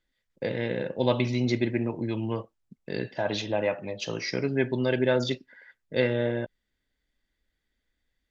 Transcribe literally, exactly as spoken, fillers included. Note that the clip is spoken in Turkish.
E, olabildiğince birbirine uyumlu e, tercihler yapmaya çalışıyoruz ve bunları birazcık e,